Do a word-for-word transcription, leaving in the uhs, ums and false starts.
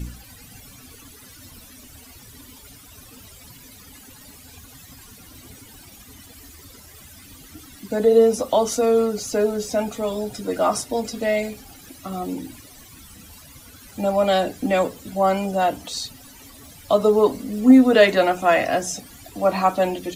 But it is also so central to the gospel today. Um, and I want to note one that, although we would identify as what happened between